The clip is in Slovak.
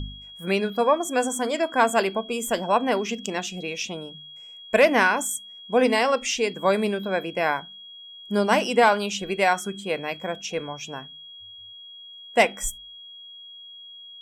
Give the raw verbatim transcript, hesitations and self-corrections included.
V minútovom sme zasa nedokázali popísať hlavné úžitky našich riešení. Pre nás boli najlepšie dvojminútové videá, no najideálnejšie videá sú tie najkratšie možné. Text.